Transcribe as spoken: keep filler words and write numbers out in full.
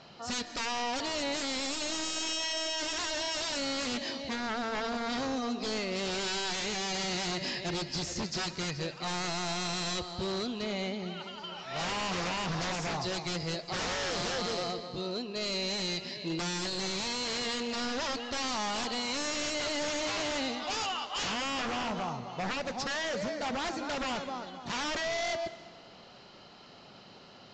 सितारे होंगे अरे जिस जगह आपने जिस जगह आपने नाले न उतारे। बहुत अच्छे, जिंदाबाद जिंदाबाद।